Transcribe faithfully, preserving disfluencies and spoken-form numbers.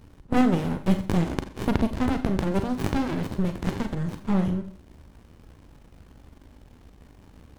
Romeo, if dead, would be cut up into little squares to make the heaven of time.